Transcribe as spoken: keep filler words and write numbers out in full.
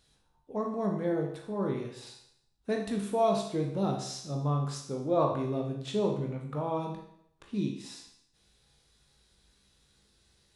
or more meritorious than to foster thus amongst the well-beloved children of God peace.